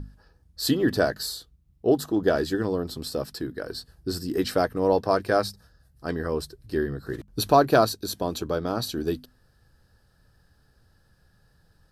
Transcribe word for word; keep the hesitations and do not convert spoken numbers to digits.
Senior techs, old school guys, you're going to learn some stuff too, guys. This is the H V A C Know-It-All podcast. I'm your host, Gary McCready. This podcast is sponsored by Master. They